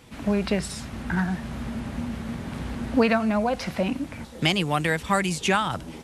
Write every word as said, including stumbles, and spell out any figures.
We just, uh, we don't know what to think. Many wonder if Hardy's job,